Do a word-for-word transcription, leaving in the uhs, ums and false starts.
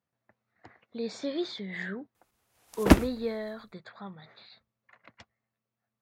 Les séries se jouent au meilleur des trois matchs.